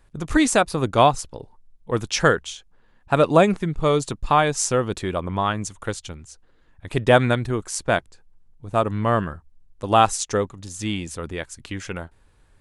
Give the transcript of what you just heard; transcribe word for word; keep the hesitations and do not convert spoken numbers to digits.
The precepts of the Gospel, or the Church, have at length imposed a pious servitude on the minds of Christians, and condemned them to expect, without a murmur, the last stroke of disease or the executioner.